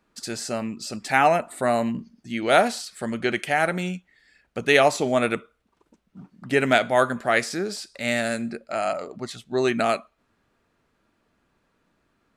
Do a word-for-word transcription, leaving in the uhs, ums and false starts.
to some some talent from the U S, from a good academy, but they also wanted to get them at bargain prices, and uh, which is really not